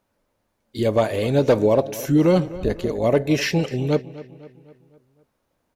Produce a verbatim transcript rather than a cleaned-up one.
Er war einer der Wortführer der georgischen Unabhängigkeitsbewegung.